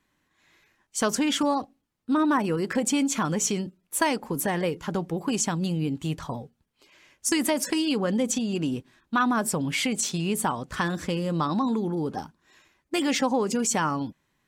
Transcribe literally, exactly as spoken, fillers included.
小崔说，妈妈有一颗坚强的心，再苦再累她都不会向命运低头。所以在崔艺文的记忆里，妈妈总是起早贪黑，忙忙碌碌的。那个时候我就想，